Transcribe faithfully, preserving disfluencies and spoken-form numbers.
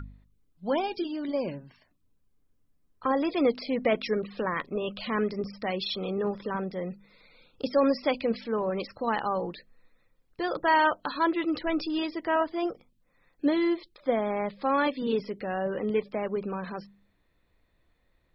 Where do you live? I live in a two-bedroom flat near Camden Station in North London. It's on the second floor and it's quite old. Built about one hundred twenty years ago, I think. Moved there five years ago and lived there with my husband.